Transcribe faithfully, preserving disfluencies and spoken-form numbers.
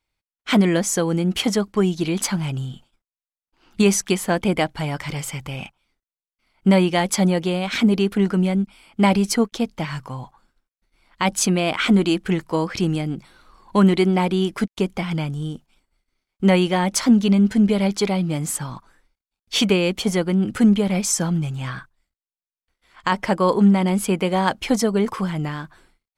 하늘로서 오는 표적 보이기를 청하니 예수께서 대답하여 가라사대 너희가 저녁에 하늘이 붉으면 날이 좋겠다 하고 아침에 하늘이 붉고 흐리면 오늘은 날이 굳겠다 하나니 너희가 천기는 분별할 줄 알면서 시대의 표적은 분별할 수 없느냐. 악하고 음란한 세대가 표적을 구하나